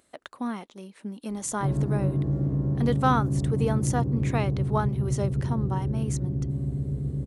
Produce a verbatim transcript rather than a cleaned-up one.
stepped quietly from the inner side of the road and advanced with the uncertain tread of one who is overcome by amazement.